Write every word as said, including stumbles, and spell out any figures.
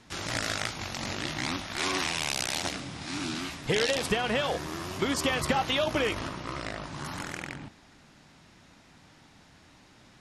Here it is downhill. Musquin's got the opening.